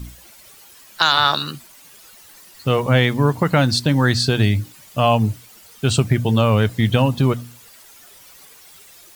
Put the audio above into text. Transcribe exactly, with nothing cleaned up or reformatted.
Um, so, hey, real quick on Stingray City, um, just so people know, if you don't do it